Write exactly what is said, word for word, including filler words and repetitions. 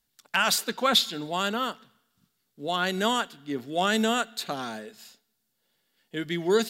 ask the question, why not? Why not give? Why not tithe? It would be worth